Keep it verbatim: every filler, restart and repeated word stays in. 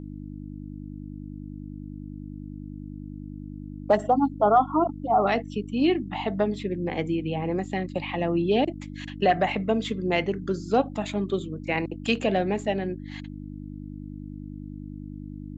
بس انا الصراحه في اوقات كتير بحب امشي بالمقادير، يعني مثلا في الحلويات لا بحب امشي بالمقادير بالظبط عشان تظبط. يعني الكيكه لو مثلا